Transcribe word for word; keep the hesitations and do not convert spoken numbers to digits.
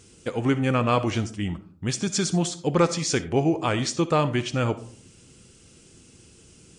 Je ovlivněna náboženstvím. Mysticismus obrací se k Bohu a jistotám věčného